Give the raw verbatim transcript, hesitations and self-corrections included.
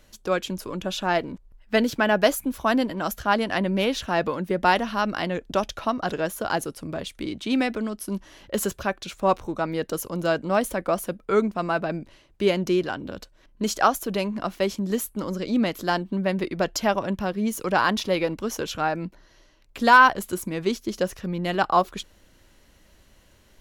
Deutschen zu unterscheiden. Wenn ich meiner besten Freundin in Australien eine Mail schreibe und wir beide haben eine .com-Adresse, also zum Beispiel Gmail benutzen, ist es praktisch vorprogrammiert, dass unser neuester Gossip irgendwann mal beim B N D landet. Nicht auszudenken, auf welchen Listen unsere E-Mails landen, wenn wir über Terror in Paris oder Anschläge in Brüssel schreiben. Klar ist es mir wichtig, dass Kriminelle aufgestellt